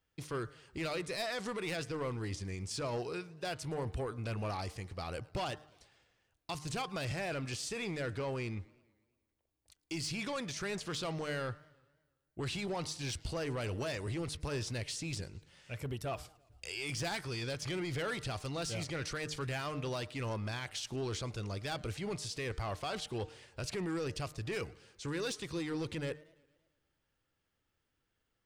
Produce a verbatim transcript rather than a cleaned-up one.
For, you know, it's, everybody has their own reasoning, so that's more important than what I think about it. But off the top of my head, I'm just sitting there going, is he going to transfer somewhere where he wants to just play right away, where he wants to play this next season? That could be tough. Exactly. That's going to be very tough unless yeah. he's going to transfer down to, like, you know, a MAC school or something like that. But if he wants to stay at a Power Five school, that's going to be really tough to do. So realistically, you're looking at